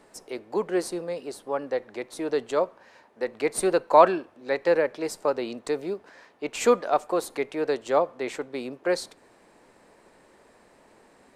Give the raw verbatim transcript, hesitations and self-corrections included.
A good resume is one that gets you the job, that gets you the call letter at least for the interview. It should of course get you the job, they should be impressed.